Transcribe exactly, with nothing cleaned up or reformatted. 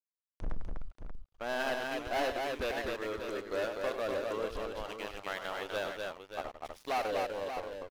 Man, I had to do that nigga real quick, bro. Fuck all that bullshit. I'm going to get him right now. What's that? Slaughter that.